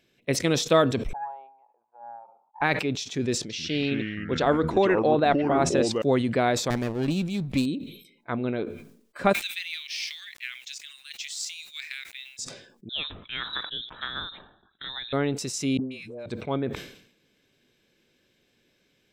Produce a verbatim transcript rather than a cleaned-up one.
it's going to start deploying the package to this machine, which I recorded all that process for you guys. So I'm going to leave you be. I'm going to cut the video short, and I'm just going to let you see what happens. We're starting to see the deployment